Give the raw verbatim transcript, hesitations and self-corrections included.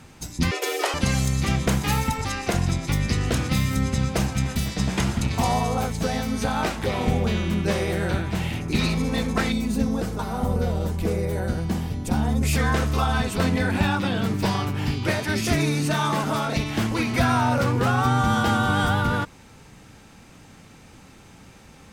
All our friends are going there, eating and breezing without a care. Time sure flies when you're having fun. Get your shades out, honey, we gotta run.